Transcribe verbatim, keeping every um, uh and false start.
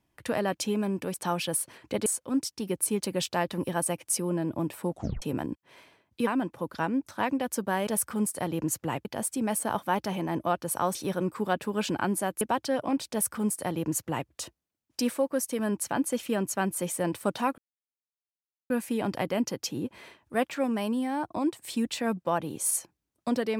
aktueller Themen durch Tausches der Dis und die gezielte Gestaltung ihrer Sektionen und Fokusthemen. Ihr Rahmenprogramm tragen dazu bei, dass Kunsterlebens bleibt, dass die Messe auch weiterhin ein Ort des Aus ihren kuratorischen Ansatz, Debatte und des Kunsterlebens bleibt. Die Fokusthemen zwanzig vierundzwanzig sind Photography und Identity, Retromania und Future Bodies. Unter dem